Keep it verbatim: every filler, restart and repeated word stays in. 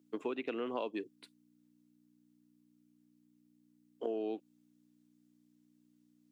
من فوق دي كان لونها ابيض، و